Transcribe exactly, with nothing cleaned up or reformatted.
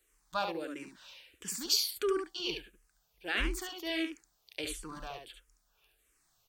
varoniem. Tas viss tur ir. Rainis redzēja, es to redzu.